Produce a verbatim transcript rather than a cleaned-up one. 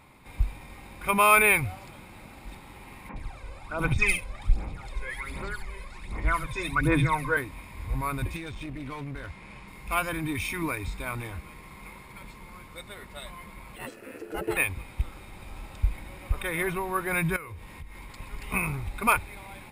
Come on in. Have a seat. Have a seat. My day's going great. I'm on the T S G B Golden Bear. Tie that into your shoelace down there. Come in. Okay, here's what we're gonna do. Come on.